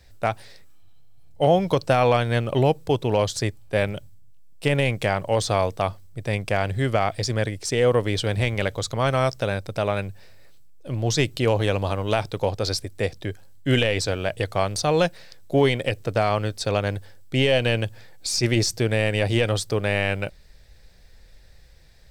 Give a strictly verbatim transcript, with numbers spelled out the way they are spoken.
Onko tällainen lopputulos sitten kenenkään osalta mitenkään hyvä esimerkiksi Euroviisujen hengelle, koska mä aina ajattelen, että tällainen musiikkiohjelmahan on lähtökohtaisesti tehty yleisölle ja kansalle, kuin että tämä on nyt sellainen pienen, sivistyneen ja hienostuneen